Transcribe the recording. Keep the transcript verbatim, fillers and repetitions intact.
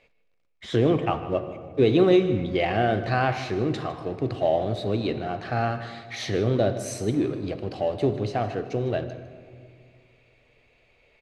使用场合，对，因为语言它使用场合不同，所以呢，它使用的词语也不同，就不像是中文。